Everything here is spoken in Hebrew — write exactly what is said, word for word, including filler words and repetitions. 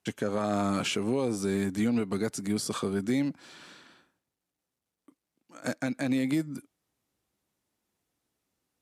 שקרה השבוע, זה דיון בבג"ץ גיוס החרדים. אני, אני אגיד,